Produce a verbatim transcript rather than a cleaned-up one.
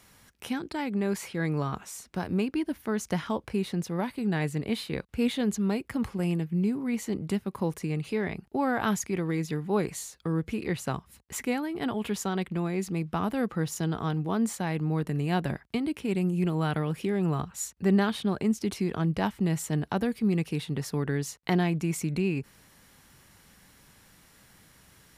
Can't diagnose hearing loss, but may be the first to help patients recognize an issue. Patients might complain of new recent difficulty in hearing, or ask you to raise your voice or repeat yourself. Scaling and ultrasonic noise may bother a person on one side more than the other, indicating unilateral hearing loss. The National Institute on Deafness and Other Communication Disorders, N I D C D,